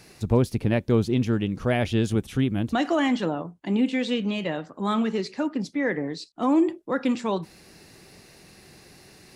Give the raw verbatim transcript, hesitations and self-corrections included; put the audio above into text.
supposed to connect those injured in crashes with treatment. Michelangelo, a New Jersey native, along with his co-conspirators, owned or controlled